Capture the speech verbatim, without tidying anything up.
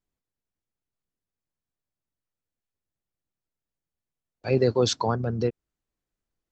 भाई देखो इस्कॉन मंदिर